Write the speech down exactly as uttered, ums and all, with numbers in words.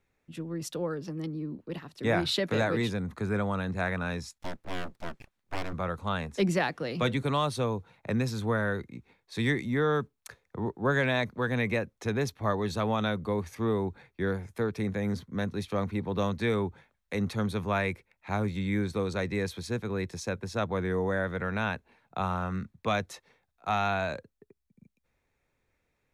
jewelry stores, and then you would have to yeah, reship it. for that which... reason, because they don't want to antagonize bread and butter clients. Exactly. But you can also, and this is where, so you're you're we're gonna we're gonna get to this part, which I want to go through your thirteen things mentally strong people don't do, in terms of like how you use those ideas specifically to set this up, whether you're aware of it or not. Um, but uh,